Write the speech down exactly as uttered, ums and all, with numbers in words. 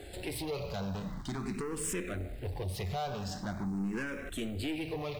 que he sido alcalde. Quiero que todos sepan, los concejales, la comunidad, quien llegue como alcalde,